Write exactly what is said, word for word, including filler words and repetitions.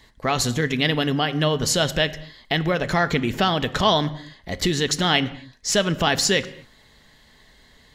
Kraus is urging anyone who might know the suspect and where the car can be found to call him at two six nine, seven five six,